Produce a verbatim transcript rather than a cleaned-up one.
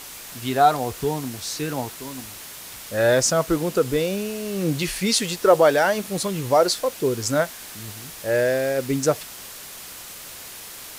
viraram autônomos, serão autônomos? Essa é uma pergunta bem difícil de trabalhar em função de vários fatores, né? Uhum. É bem desafiador.